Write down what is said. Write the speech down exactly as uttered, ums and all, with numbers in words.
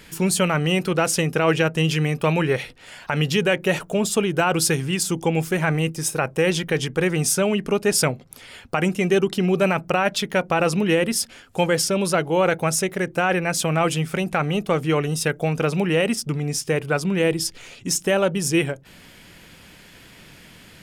Funcionamento da Central de Atendimento à Mulher. A medida quer consolidar o serviço como ferramenta estratégica de prevenção e proteção. Para entender o que muda na prática para as mulheres, conversamos agora com a secretária nacional de enfrentamento à violência contra as mulheres do Ministério das Mulheres, Estela Bezerra.